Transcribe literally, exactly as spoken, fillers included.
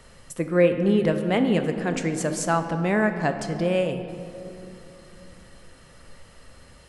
the great need of many of the countries of South America today.